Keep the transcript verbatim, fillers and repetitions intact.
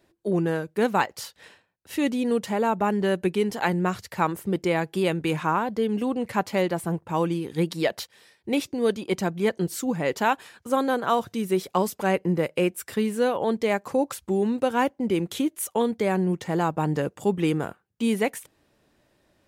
ohne Gewalt. Für die Nutella-Bande beginnt ein Machtkampf mit der GmbH, dem Ludenkartell, das Sankt Pauli regiert. Nicht nur die etablierten Zuhälter, sondern auch die sich ausbreitende AIDS-Krise und der Koksboom bereiten dem Kiez und der Nutella-Bande Probleme. Die sechs